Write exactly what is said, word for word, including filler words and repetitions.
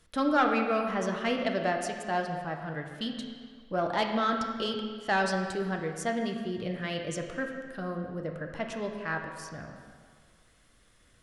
Tongariro has a height of about six thousand five hundred feet, while Egmont, eight thousand two hundred seventy feet in height, is a perfect cone with a perpetual cap of snow.